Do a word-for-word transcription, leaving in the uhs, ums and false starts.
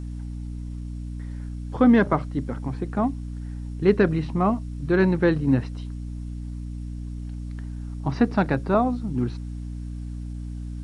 Première partie par conséquent, l'établissement de la nouvelle dynastie. En sept cent quatorze, nous le